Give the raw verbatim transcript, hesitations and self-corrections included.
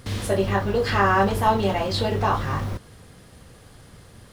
สวัสดีค่ะคุณลูกค้าไม่ทราบมีอะไรให้ช่วยหรือเปล่าคะ